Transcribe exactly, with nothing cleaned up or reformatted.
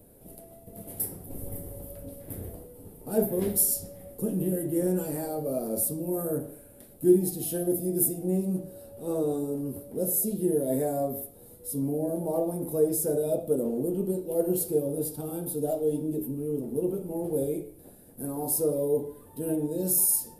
Hi folks, Clinton here again. I have uh, some more goodies to share with you this evening. Um, let's see here. I have some more modeling clay set up, but on a little bit larger scale this time, so that way you can get familiar with a little bit more weight. And also during this